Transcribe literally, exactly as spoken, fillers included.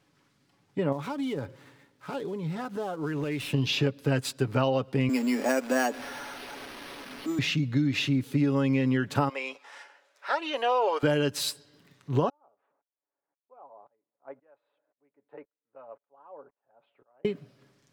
You know, how do you, how, when you have that relationship that's developing and you have that gooshy-gooshy feeling in your tummy, how do you know that it's love? Well, I, I guess we could take the flower test, right?